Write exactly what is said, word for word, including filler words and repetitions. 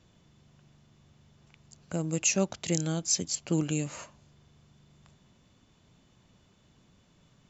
кабачок тринадцать стульев